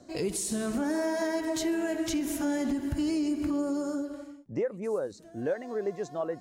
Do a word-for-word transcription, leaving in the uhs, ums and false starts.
It's alright to rectify the people. Dear viewers, learning religious knowledge